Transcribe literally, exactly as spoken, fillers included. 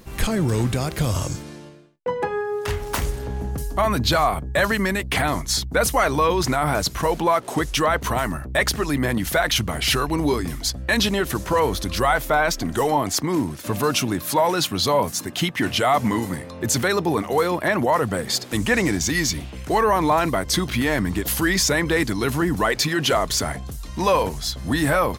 Chiro dot com. On the job, every minute counts. That's why Lowe's now has ProBlock Quick Dry Primer, expertly manufactured by Sherwin-Williams. Engineered for pros to dry fast and go on smooth for virtually flawless results that keep your job moving. It's available in oil and water-based, and getting it is easy. Order online by two p.m. and get free same-day delivery right to your job site. Lowe's, we help.